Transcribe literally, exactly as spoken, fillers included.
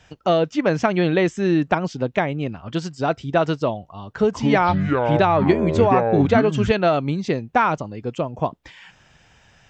呃，基本上有点类似当时的概念啊，就是只要提到这种呃科技啊，科技啊提到元宇宙啊，股价就出现了明显大涨的一个状况。